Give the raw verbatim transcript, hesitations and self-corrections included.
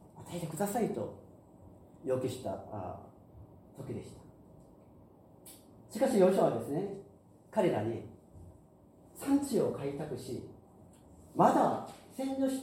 与えてくださいと要求した時でした。しかしヨシュアはですね、彼らに産地を開拓し、まだ占領し